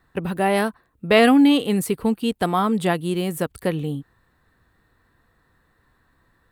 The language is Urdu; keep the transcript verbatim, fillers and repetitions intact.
بھگایا بیروں نے ان سکھوں کی تمام جاگیریں ضبط کر لیں ۔